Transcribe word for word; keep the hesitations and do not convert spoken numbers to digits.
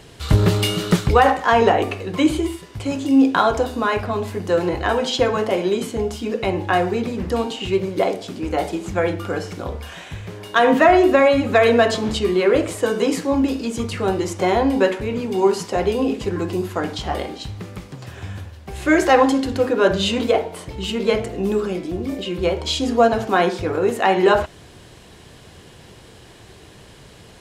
What I like. This is taking me out of my comfort zone, and I will share what I listen to, and I really don't usually like to do that. It's very personal. I'm very, very, very much into lyrics, so this won't be easy to understand, but really worth studying if you're looking for a challenge. First, I wanted to talk about Juliette, Juliette Noureddine. Juliette, she's one of my heroes. I love